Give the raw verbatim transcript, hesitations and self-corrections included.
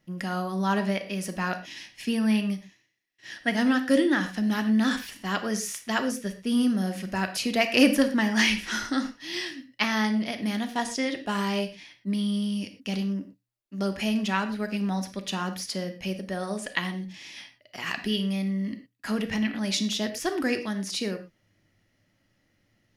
and go. A lot of it is about feeling like I'm not good enough. I'm not enough. That was that was the theme of about two decades of my life. And it manifested by me getting low-paying jobs, working multiple jobs to pay the bills, and being in codependent relationships, some great ones too.